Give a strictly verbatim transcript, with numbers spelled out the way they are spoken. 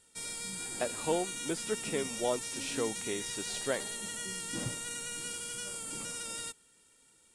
At home, Mister Kim wants to showcase his strength.